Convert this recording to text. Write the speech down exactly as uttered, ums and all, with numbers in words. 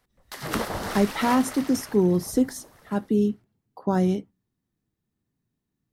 I passed at the school six happy, quiet